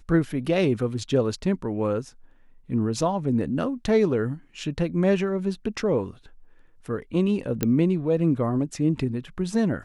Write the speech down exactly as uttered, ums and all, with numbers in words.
Proof he gave of his jealous temper was in resolving that no tailor should take measure of his betrothed for any of the many wedding garments he intended to present her.